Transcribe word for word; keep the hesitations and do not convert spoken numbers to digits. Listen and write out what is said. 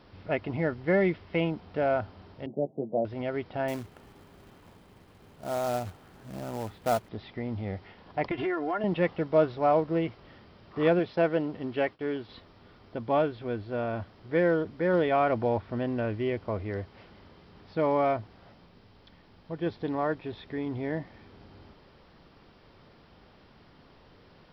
I can hear very faint uh, injector buzzing every time. Uh, and we'll stop the screen here. I could hear one injector buzz loudly. The other seven injectors, the buzz was uh, very barely audible from in the vehicle here. So uh, we'll just enlarge the screen here.